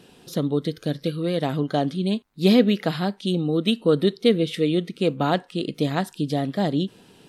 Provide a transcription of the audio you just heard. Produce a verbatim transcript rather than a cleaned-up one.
संबोधित करते हुए राहुल गांधी ने यह भी कहा कि मोदी को द्वितीय विश्व युद्ध के बाद के इतिहास की जानकारी